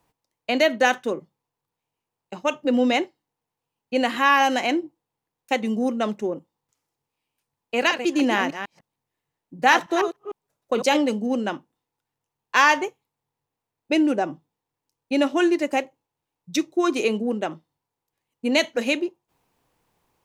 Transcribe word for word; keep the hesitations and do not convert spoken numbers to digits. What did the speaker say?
e nder dartol e hoɗɓe mumen ina haalana en kadi ngurdam toon e raɓɓiɗinaade dartol ko jangde ngurdam aade ɓennuɗam ina hollita kadi jikkooji e ngurdam ɗi neɗɗo heɓi